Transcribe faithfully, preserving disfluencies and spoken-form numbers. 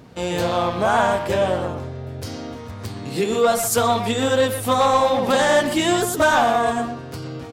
You're my girl. You are so beautiful when you smile.